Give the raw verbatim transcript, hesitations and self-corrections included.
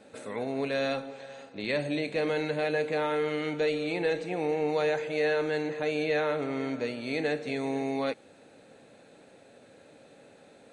مفعولا ليهلك من هلك عن بينة ويحيى من حي عن بينة